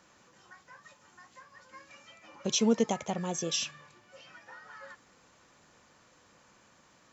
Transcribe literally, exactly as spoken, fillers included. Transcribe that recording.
почему ты так тормозишь